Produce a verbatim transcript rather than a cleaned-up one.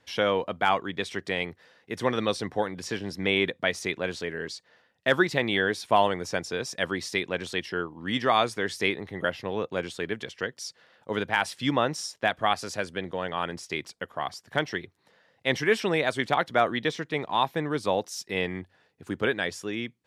show about redistricting. It's one of the most important decisions made by state legislators. Every ten years following the census, every state legislature redraws their state and congressional legislative districts. Over the past few months, that process has been going on in states across the country. And traditionally, as we've talked about, redistricting often results in, if we put it nicely,